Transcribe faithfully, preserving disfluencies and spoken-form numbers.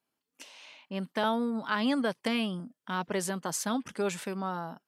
Então, ainda tem a apresentação, porque hoje foi uma